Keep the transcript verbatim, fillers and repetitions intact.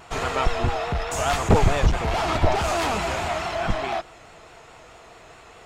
I'm not moving. So I have a probation.